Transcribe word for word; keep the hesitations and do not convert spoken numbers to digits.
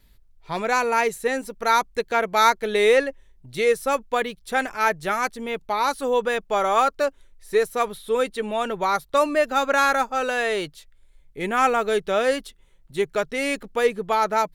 हमरा लाइसेंस प्राप्त करबाक लेल जे सब परीक्षण आ जाँचमे पास होबय पड़त से सब सोचि मन वास्तवमे घबरा रहल अछि। एना लगैत अछि जे कतेक पैघ बाधा